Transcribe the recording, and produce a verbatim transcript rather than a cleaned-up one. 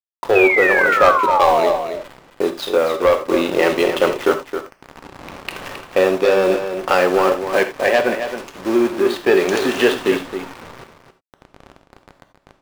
cold, but I don't want to shock your colony. It's uh, roughly ambient temperature. And then I want, I, I haven't, haven't glued this fitting. This is just the, the